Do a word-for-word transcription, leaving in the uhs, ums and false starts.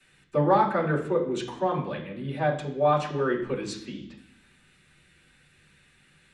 The rock underfoot was crumbling, and he had to watch where he put his feet.